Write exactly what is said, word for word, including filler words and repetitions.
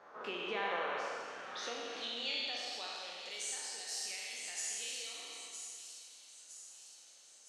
que ya no es. Son quinientas cuatro empresas las que hay en Castilla y León